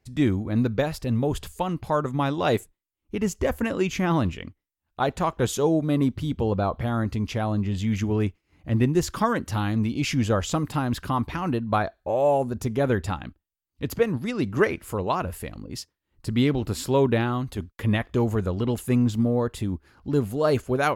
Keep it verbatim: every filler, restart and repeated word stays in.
to do and the best and most fun part of my life, it is definitely challenging. I talk to so many people about parenting challenges usually, and in this current time, the issues are sometimes compounded by all the together time. It's been really great for a lot of families to be able to slow down, to connect over the little things more, to live life without